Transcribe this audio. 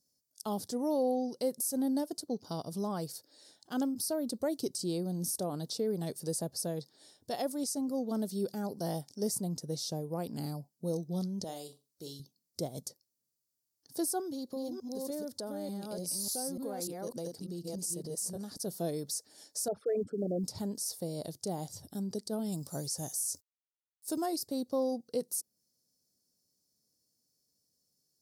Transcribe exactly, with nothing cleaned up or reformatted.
After all, it's an inevitable part of life, and I'm sorry to break it to you and start on a cheery note for this episode, but every single one of you out there listening to this show right now will one day be dead. For some people, the fear of dying is so great that they can be considered thanatophobes, suffering from an intense fear of death and the dying process. For most people, it's